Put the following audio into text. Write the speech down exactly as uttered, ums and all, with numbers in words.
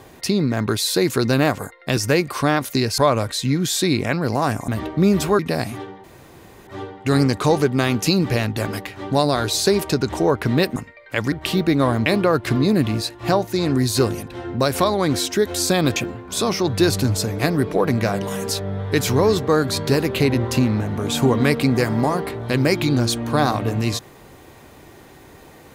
team members safer than ever as they craft the products you see and rely on. It means work day. During the COVID nineteen pandemic, while our safe to the core commitment, every keeping our and our communities healthy and resilient by following strict sanitation, social distancing, and reporting guidelines. It's Roseburg's dedicated team members who are making their mark and making us proud in these